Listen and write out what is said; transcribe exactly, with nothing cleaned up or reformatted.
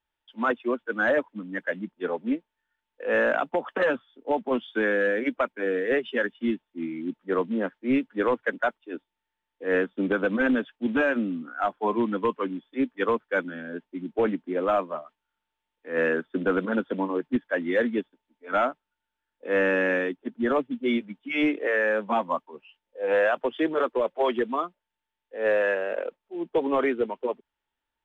μάχη ώστε να έχουμε μια καλή πληρωμή. Ε, από χτες, όπως ε, είπατε, έχει αρχίσει η πληρωμή αυτή. Πληρώθηκαν κάποιες ε, συνδεδεμένες που δεν αφορούν εδώ το νησί. Πληρώθηκαν ε, στην υπόλοιπη Ελλάδα ε, συνδεδεμένες σε μονοετής καλλιέργειες, στην Κερά, ε, και πληρώθηκε η ειδική ε, Βάβακος. Ε, από σήμερα το απόγευμα, ε, που το γνωρίζαμε αυτό